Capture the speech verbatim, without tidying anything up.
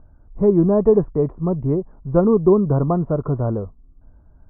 हे युनायटेड स्टेट्समध्ये जणू दोन धर्मांसारखं झालं.